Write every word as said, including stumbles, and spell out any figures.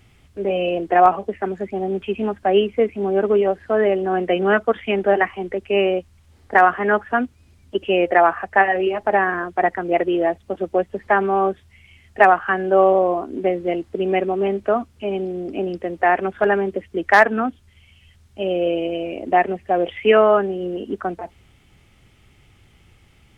del trabajo que estamos haciendo en muchísimos países y muy orgulloso del noventa y nueve por ciento de la gente que trabaja en Oxfam y que trabaja cada día para, para cambiar vidas. Por supuesto, estamos trabajando desde el primer momento en, en intentar no solamente explicarnos, eh, dar nuestra versión y, y contar